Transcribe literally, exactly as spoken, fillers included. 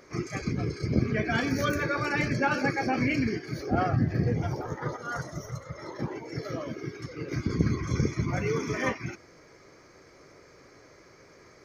ये गाड़ी मोल लगा बनाई तो जा सका था नींद भी हां गाड़ी वो